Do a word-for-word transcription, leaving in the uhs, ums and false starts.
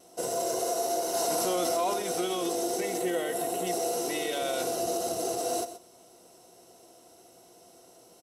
And so all these little things here are to keep the uh,